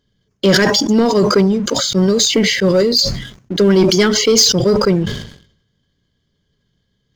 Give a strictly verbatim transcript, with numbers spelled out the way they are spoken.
est rapidement reconnue pour son eau sulfureuse, dont les bienfaits sont reconnus.